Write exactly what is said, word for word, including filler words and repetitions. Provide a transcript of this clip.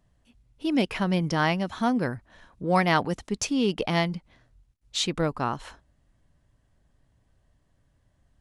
He may come in dying of hunger, worn out with fatigue, and—" She broke off.